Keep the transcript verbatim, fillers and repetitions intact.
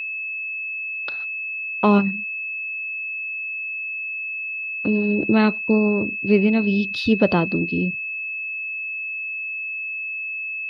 और अम, मैं आपको विद इन अ वीक ही बता दूंगी।